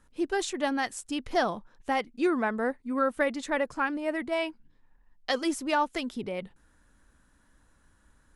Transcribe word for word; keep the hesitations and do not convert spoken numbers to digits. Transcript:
He pushed her down that steep hill that, you remember, you were afraid to try to climb the other day? At least we all think he did.